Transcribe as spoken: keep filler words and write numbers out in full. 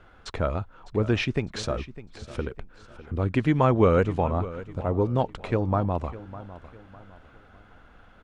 ask her whether she thinks so, said Philip, and I give you my word of honour that I will not kill my mother.